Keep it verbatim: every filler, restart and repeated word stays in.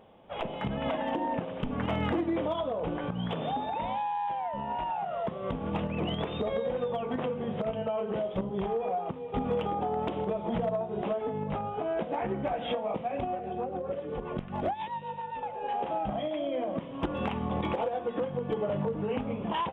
Modo. Got the winner, but we're going to be signing autographs over here. Uh, plus, we got all this record. Now you guys show up, man. Damn! I'd have to drink with you, but I quit drinking.